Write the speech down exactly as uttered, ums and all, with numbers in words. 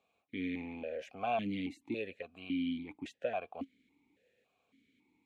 la smania isterica di acquistare